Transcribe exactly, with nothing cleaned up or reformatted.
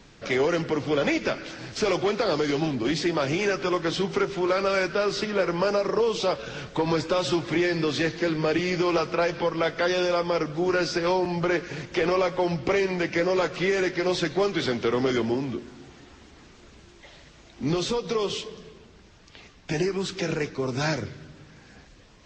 que oren por fulanita. Se lo cuentan a medio mundo. Dice, imagínate lo que sufre fulana de tal, sí, la hermana Rosa, como está sufriendo, si es que el marido la trae por la calle de la amargura, ese hombre que no la comprende, que no la quiere, que no sé cuánto, y se enteró medio mundo. Nosotros tenemos que recordar